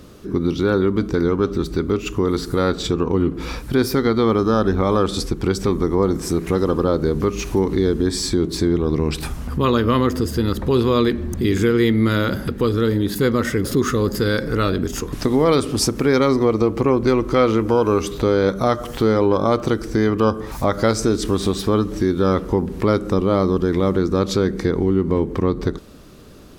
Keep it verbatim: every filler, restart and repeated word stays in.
Dragi ljubitelji umjetnosti u Brčku ili skraćeno U L J U B. Prije svega dobar dan i hvala što ste pristali da govorite za program Radija Brčku i emisiju Civilno društvo. Hvala i vama što ste nas pozvali i želim da pozdravim i sve vaše slušalce Radija Brčku. Dogovorili smo se prije razgovora da u prvom dijelu kažemo ono što je aktuelno, atraktivno, a kasnije ćemo se osvrnuti na kompletan rad, one glavne značajke U L J U B-a u proteklu.